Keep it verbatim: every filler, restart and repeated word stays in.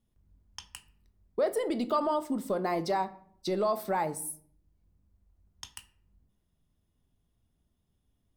Wetin be the common food for Naija? Jollof rice.